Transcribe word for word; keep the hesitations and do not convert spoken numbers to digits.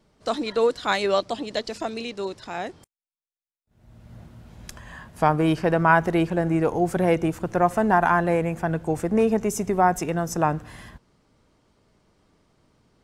Toch niet doodgaan, je wilt toch niet dat je familie doodgaat? Vanwege de maatregelen die de overheid heeft getroffen naar aanleiding van de COVID negentien situatie in ons land